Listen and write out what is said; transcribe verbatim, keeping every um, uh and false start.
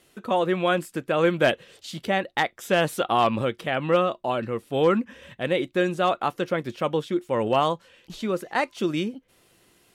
called him once to tell him that she can't access um her camera on her phone, and then it turns out after trying to troubleshoot for a while, she was actually